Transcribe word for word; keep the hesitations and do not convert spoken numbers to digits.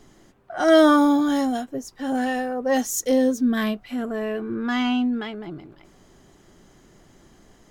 Oh, I love this pillow. This is my pillow. Mine, mine, mine, mine, mine.